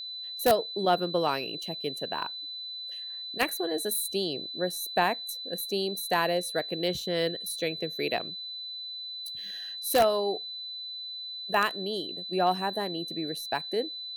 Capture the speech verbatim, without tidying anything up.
So love and belonging, check into that. Next one is esteem, respect, esteem, status, recognition, strength, and freedom. So that need, we all have that need to be respected,